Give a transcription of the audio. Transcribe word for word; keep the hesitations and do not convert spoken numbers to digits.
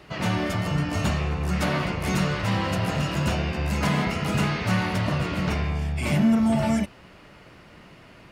In the morning.